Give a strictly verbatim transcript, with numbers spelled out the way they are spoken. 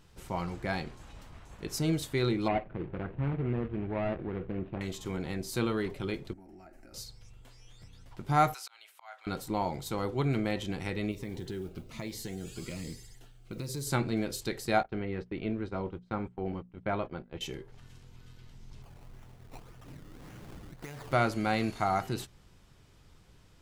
the final game. It seems fairly likely, but I can't imagine why it would have been changed to an ancillary collectible like this. The path is only five minutes long, so I wouldn't imagine it had anything to do with the pacing of the game, but this is something that sticks out to me as the end result of some form of development issue. Gaspard's main path is